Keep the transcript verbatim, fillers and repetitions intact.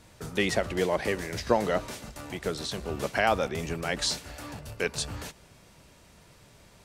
These have to be a lot heavier and stronger because of simple the power that the engine makes. But